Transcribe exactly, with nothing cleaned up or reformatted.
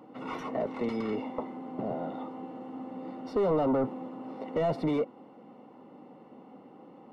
at the uh, serial number. It has to be